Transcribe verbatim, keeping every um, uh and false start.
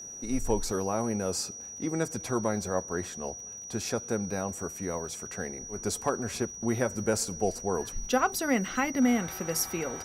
The E-folks are allowing us, even if the turbines are operational, to shut them down for a few hours for training. With this partnership, we have the best of both worlds. Jobs are in high demand for this field,